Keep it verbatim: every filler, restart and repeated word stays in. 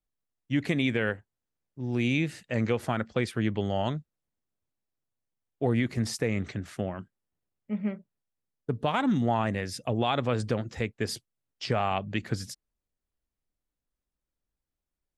you can either leave and go find a place where you belong, or you can stay and conform. Mm-hmm. The bottom line is a lot of us don't take this job because it's